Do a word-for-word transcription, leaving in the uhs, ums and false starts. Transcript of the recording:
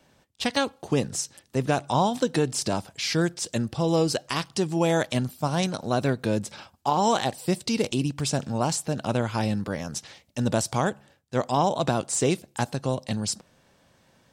Check out Quince. They've got all the good stuff, shirts and polos, activewear, and fine leather goods, all at fifty to eighty percent less than other high-end brands. And the best part? They're all about safe, ethical, and responsible.